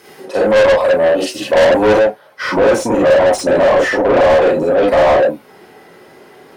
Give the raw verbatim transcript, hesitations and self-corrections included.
Der immer noch einmal richtig warm wurde, schmolzen die Weihnachtsmänner aus Schokolade in den Regalen.